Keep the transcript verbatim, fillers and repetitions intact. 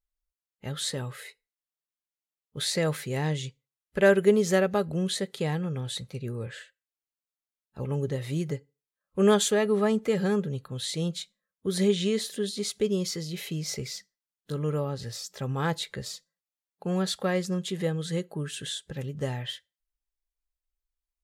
É o self. O self age para organizar a bagunça que há no nosso interior. Ao longo da vida, o nosso ego vai enterrando no inconsciente os registros de experiências difíceis, dolorosas, traumáticas, com as quais não tivemos recursos para lidar.